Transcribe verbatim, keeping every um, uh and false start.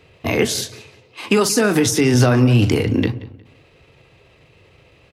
Yes, your services are needed.